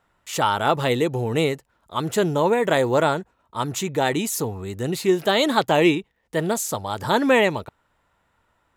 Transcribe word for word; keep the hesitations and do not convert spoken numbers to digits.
शाराभायले भोंवडेंत आमच्या नव्या ड्रायव्हरान आमची गाडी संवेदनशीलतायेन हाताळ्ळी तेन्ना समाधान मेळ्ळें म्हाका.